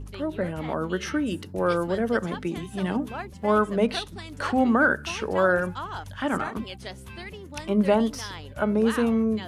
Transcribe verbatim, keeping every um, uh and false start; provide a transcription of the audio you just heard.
program or retreat or whatever it might be, you know, or make cool merch or I don't know, invent amazing